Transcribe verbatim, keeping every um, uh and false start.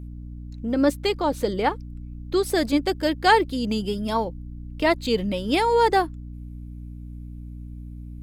नमस्ते कौसल्या, तुस अजें तक्कर घर की नेईं गेइयां ओ? क्या चिर नेईं ऐ होआ दा ?